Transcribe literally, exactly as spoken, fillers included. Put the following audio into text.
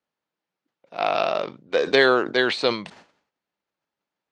Uh, th there there's some